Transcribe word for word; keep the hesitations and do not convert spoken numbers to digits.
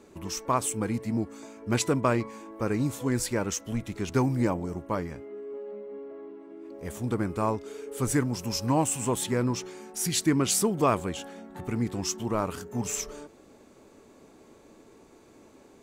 do espaço marítimo, mas também para influenciar as políticas da União Europeia. É fundamental fazermos dos nossos oceanos sistemas saudáveis que permitam explorar recursos